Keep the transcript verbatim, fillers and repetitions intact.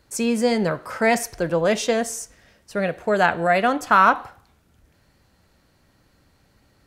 seasoned, they're crisp, they're delicious. So we're gonna pour that right on top.